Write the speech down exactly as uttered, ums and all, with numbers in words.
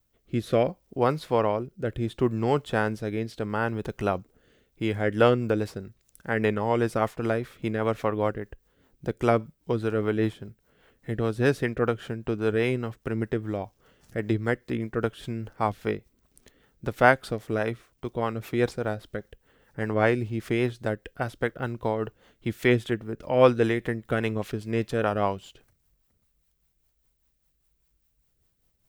He saw, once for all, that he stood no chance against a man with a club. He had learned the lesson, and in all his afterlife he never forgot it. The club was a revelation. It was his introduction to the reign of primitive law, and he met the introduction halfway. The facts of life took on a fiercer aspect, and while he faced that aspect uncowed, he faced it with all the latent cunning of his nature aroused.